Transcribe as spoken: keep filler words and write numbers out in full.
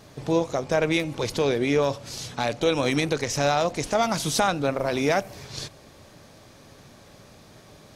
Pudo captar bien puesto debido a todo el movimiento que se ha dado, que estaban asusando en realidad